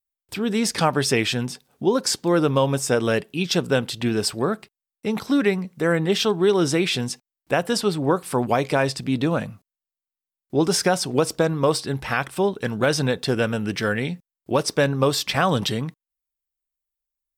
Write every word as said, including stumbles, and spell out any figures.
Through these conversations, we'll explore the moments that led each of them to do this work, including their initial realizations that this was work for white guys to be doing. We'll discuss what's been most impactful and resonant to them in the journey, what's been most challenging,